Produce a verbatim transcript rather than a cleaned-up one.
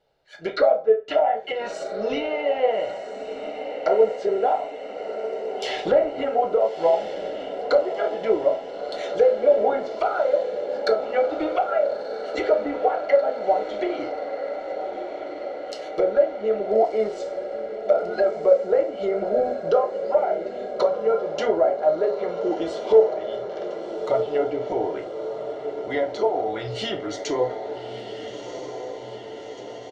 because the time is near. I want to now. Let him who does wrong continue to do wrong. Let him who is vile continue to be vile. You can be whatever you want to be. But let him who is uh, but let him who does right continue to do right, and let him who is holy continue to be holy. We are told in Hebrews twelve